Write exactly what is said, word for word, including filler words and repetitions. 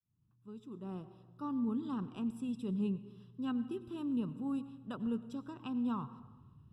Với chủ đề Con muốn làm em xê truyền hình nhằm tiếp thêm niềm vui, động lực cho các em nhỏ